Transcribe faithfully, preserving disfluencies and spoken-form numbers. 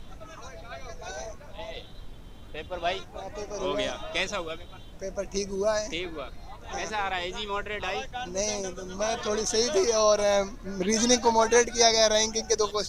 Paper भाई paper हो गया, कैसा हुआ पेपर? पेपर ठीक हुआ है। ठीक हुआ, कैसा आ रहा है? इजी मॉडरेट आई? नहीं, तो मैं थोड़ी सही थी और रीजनिंग को मॉडरेट किया गया, रैंकिंग के दो क्वेश्चन